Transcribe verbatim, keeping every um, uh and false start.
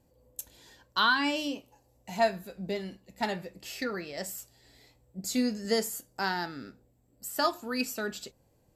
I have been kind of curious to this um, self-researched